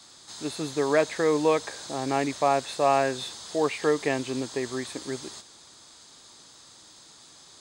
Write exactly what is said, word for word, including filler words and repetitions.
This is the retro look uh, ninety-five size four-stroke engine that they've recently released.